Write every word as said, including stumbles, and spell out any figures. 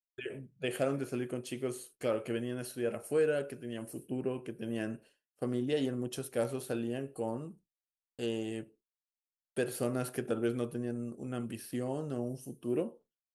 de- dejaron de salir con chicos, claro, que venían a estudiar afuera, que tenían futuro, que tenían familia y en muchos casos salían con eh, personas que tal vez no tenían una ambición o un futuro